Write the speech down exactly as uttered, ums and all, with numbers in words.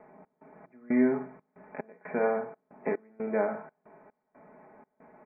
Julia, Alexa, and Renita.